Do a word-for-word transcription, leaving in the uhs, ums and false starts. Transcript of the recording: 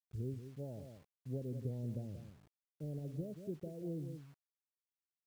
his fault what had gone down. And I guess that that was